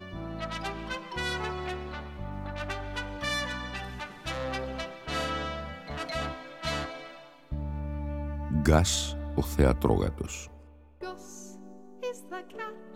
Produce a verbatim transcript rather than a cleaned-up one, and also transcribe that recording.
Gus ο θεατρόγατος. Gus is the cat